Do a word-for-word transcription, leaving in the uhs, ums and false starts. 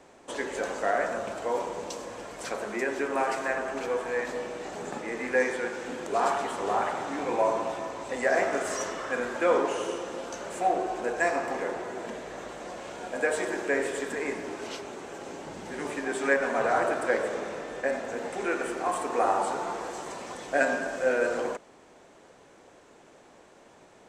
Stukjes aan elkaar, naar de boom. Er gaat er weer een dun laagje nijlonpoeder overheen. Weer die laser, laagje voor laagje, urenlang. En je eindigt met een doos vol met nijlonpoeder. En daar zit het beestje zit erin. Dan hoef je dus alleen nog maar eruit te trekken en het poeder er af te blazen. En uh,